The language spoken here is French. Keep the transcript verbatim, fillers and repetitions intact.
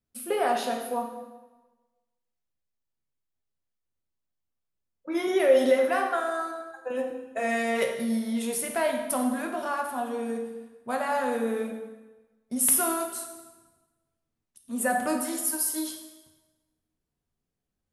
gonfler à chaque fois. Oui, euh, il lève la main, euh, euh, il, je sais pas, il tend le bras, enfin, je, voilà, euh, ils sautent, ils applaudissent aussi.